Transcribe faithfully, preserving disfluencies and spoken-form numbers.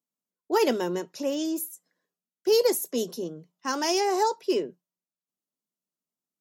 Wait a moment, please. Peter speaking. How may I help you?